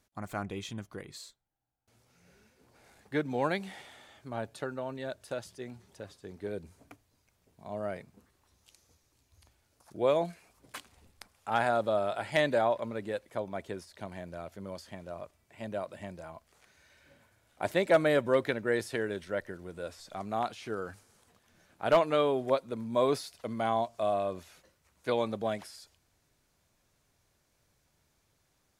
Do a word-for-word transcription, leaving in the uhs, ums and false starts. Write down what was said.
on a foundation of grace. Good morning. Am I turned on yet? Testing, testing, good. All right. Well, I have a, a handout. I'm going to get a couple of my kids to come hand out. If anybody wants to hand out, hand out the handout. I think I may have broken a Grace Heritage record with this. I'm not sure. I don't know what the most amount of fill in the blanks